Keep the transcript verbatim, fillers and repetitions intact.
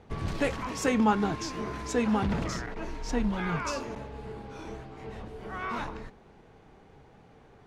Hey, save my nuts. Save my nuts. Save my nuts.